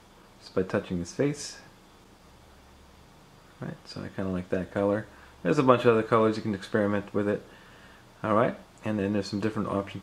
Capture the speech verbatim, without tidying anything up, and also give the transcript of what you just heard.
just by touching his face. Right, so I kind of like that color. There's a bunch of other colors, you can experiment with it. Alright, and then there's some different options.